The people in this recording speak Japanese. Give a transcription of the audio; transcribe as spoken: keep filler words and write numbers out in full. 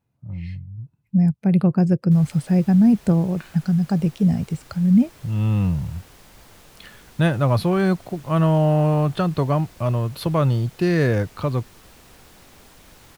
うん、やっぱりご家族の支えがないとなかなかできないですからね。うんね、だからそういうこ、あのー、ちゃんとがんあのそばにいて家族